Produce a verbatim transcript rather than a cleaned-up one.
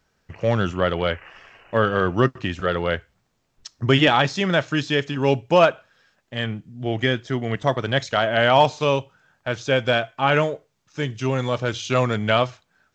corners right away, or, or rookies right away. But yeah, I see him in that free safety role. But, and we'll get to it when we talk about the next guy, I also have said that I don't think Julian Love has shown enough